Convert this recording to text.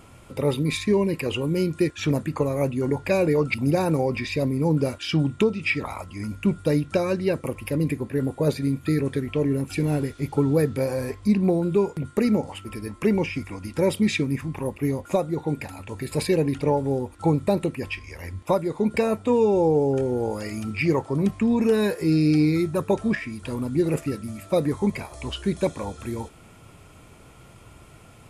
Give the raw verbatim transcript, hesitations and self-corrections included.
Trasmissione casualmente su una piccola radio locale, oggi Milano, oggi siamo in onda su dodici radio in tutta Italia, praticamente copriamo quasi l'intero territorio nazionale e col web eh, il mondo. Il primo ospite del primo ciclo di trasmissioni fu proprio Fabio Concato, che stasera ritrovo con tanto piacere. Fabio Concato è in giro con un tour e da poco uscita una biografia di Fabio Concato scritta proprio